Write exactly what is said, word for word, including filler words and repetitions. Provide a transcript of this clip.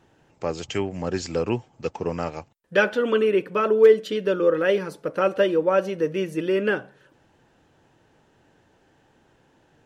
پازیټیو مریض لرو د کورونا غا. ډاکټر منیر اقبال ویل چې د لورلای هسپتال ته یوازې د دې ضلع نه